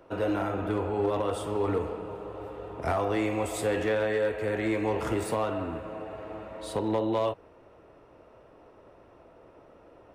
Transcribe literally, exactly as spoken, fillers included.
عبده ورسوله عظيم السجايا كريم الخصال صلى الله